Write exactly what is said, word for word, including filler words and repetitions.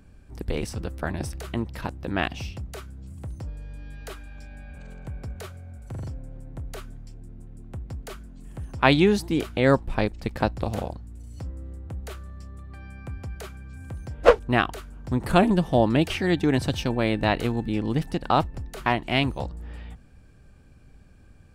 the base of the furnace and cut the mesh. I used the air pipe to cut the hole. Now, when cutting the hole, make sure to do it in such a way that it will be lifted up at an angle.